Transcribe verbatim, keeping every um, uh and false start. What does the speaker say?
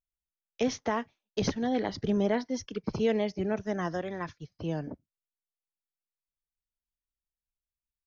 Esta es una de las primeras descripciones de un ordenador en la ficción.